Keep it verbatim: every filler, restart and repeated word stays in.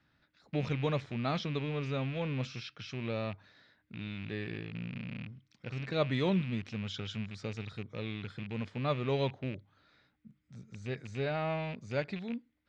כמו חלבון אפונה, שמדברים על זה המון, משהו שקשור ל... ל... איך זה נקרא? ביונד מיט, למשל, שמבוסס על, חל... על חלבון אפונה, ולא רק הוא. זה, זה, ה... זה הכיוון?